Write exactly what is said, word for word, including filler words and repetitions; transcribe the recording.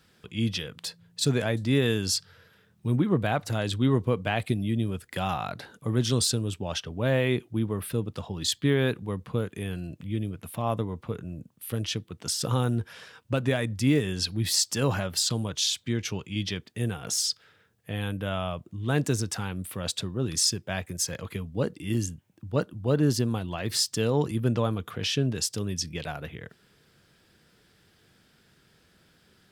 Egypt. So the idea is when we were baptized, we were put back in union with God. Original sin was washed away. We were filled with the Holy Spirit. We're put in union with the Father. We're put in friendship with the Son. But the idea is we still have so much spiritual Egypt in us. And uh, Lent is a time for us to really sit back and say, okay, what is what what is in my life still, even though I'm a Christian, that still needs to get out of here?